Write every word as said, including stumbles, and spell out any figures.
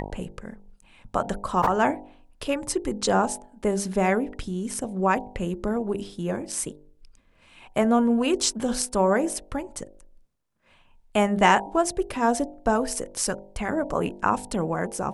paper. But the color came to be just this very piece of white paper we here see, and on which the story is printed. And that was because it boasted so terribly afterwards of